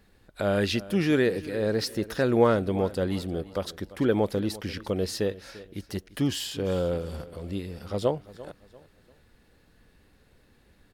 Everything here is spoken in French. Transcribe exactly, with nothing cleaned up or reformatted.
Euh, j'ai toujours resté très loin du mentalisme parce que tous les mentalistes que je connaissais étaient tous, euh, on dit, rasants.